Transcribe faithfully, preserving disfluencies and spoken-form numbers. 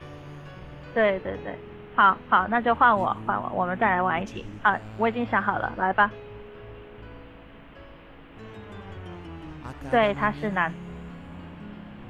对对对，好好，那就换我换我，我们再来玩一题。好，我已经想好了，来吧。对，他是男。